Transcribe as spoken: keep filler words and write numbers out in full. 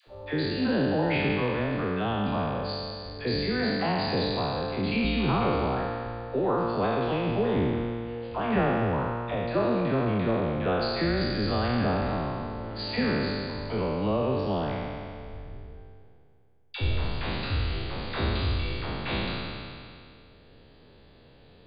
There's even a portion programmed for non-pilots. The Cirrus Access Pilot can teach you how to fly, or fly the plane for you. Find out more at w w w dot cirrus design dot com. Cirrus, with a love of flying.